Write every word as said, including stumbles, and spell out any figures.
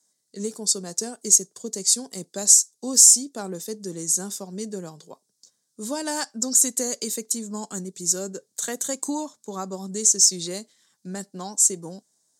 les consommateurs et cette protection, elle passe aussi par le fait de les informer de leurs droits. Voilà, donc c'était effectivement un épisode très très court pour aborder ce sujet. Maintenant, c'est bon,